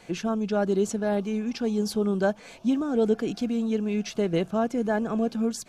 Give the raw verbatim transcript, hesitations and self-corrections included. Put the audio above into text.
Yaşam mücadelesi verdiği üç ayın sonunda yirmi Aralık iki bin yirmi üç'te vefat eden amatör